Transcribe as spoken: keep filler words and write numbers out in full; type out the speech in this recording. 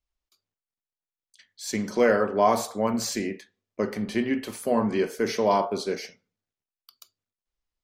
Sinclair lost one seat, but continued to form the official opposition.